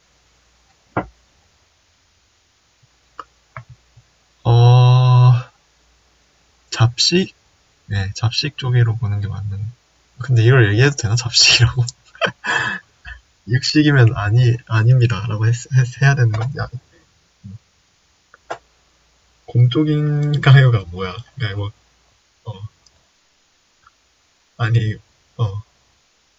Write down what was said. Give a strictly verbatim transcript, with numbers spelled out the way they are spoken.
어... 잡식? 네, 잡식 쪽으로 보는 게 맞는. 근데 이걸 얘기해도 되나? 잡식이라고? 육식이면 아니, 아닙니다. 라고 했, 했, 해야 되는 건지. 공쪽인가요가 뭐야? 그러니까 뭐, 어. 아니, 어.